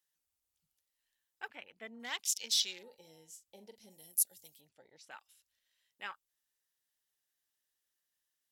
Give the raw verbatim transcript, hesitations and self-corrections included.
Okay, the next issue is independence or thinking for yourself. Now,